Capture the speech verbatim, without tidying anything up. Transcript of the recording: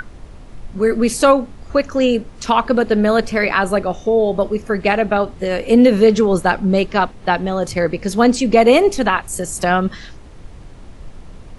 we're, we so quickly talk about the military as like a whole, but we forget about the individuals that make up that military, because once you get into that system,